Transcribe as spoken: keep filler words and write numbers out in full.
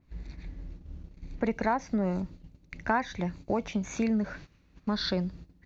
прекрасную кашля очень сильных машин